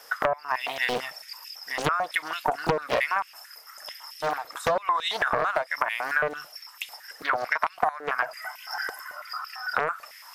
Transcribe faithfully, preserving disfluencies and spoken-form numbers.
con này vậy thì nói chung nó cũng đơn giản lắm. Nhưng một số lưu ý nữa là các bạn nên dùng cái tấm tôn này nè. Đó.